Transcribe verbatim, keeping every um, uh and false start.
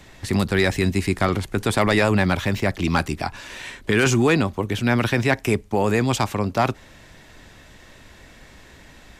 máxima autoridad científica al respecto, se habla ya de una emergencia climática. Pero es bueno, porque es una emergencia que podemos afrontar